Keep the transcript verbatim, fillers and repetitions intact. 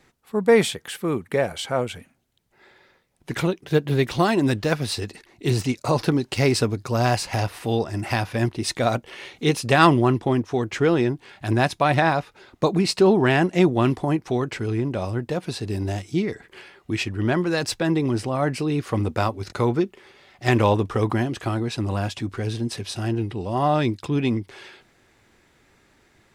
for basics, food, gas, housing. The, the decline in the deficit is the ultimate case of a glass half full and half empty, Scott. It's down one point four trillion dollars, and that's by half, but we still ran a one point four trillion dollars deficit in that year. We should remember that spending was largely from the bout with COVID and all the programs Congress and the last two presidents have signed into law, including